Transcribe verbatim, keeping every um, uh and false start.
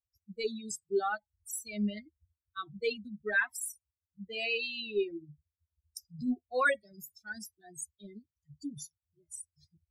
they use blood, semen, um, they do grafts, they do organs transplants in tattoos. Yes.